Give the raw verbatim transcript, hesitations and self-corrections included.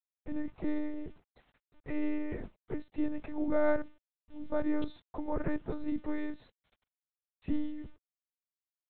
en el que eh, pues tiene que jugar varios como retos y pues sí,